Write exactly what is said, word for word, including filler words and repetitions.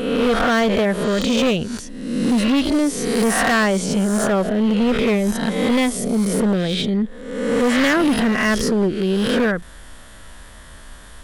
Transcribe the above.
He applied therefore to James, whose weakness disguised to himself under the appearance of finesse and dissimulation, was now become absolutely incurable.